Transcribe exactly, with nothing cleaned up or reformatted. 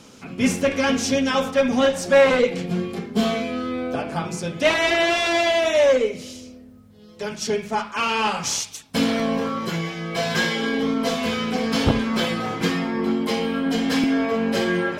Bist du ganz schön auf dem Holzweg, da kamst du dich ganz schön verarscht.